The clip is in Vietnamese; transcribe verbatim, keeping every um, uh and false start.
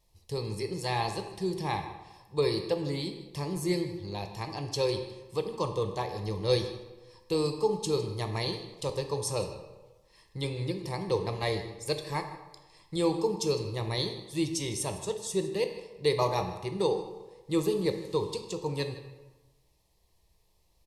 thường diễn ra rất thư thả, bởi tâm lý tháng Giêng là tháng ăn chơi vẫn còn tồn tại ở nhiều nơi, từ công trường, nhà máy cho tới công sở. Nhưng những tháng đầu năm nay rất khác. Nhiều công trường, nhà máy duy trì sản xuất xuyên Tết để bảo đảm tiến độ. Nhiều doanh nghiệp tổ chức cho công nhân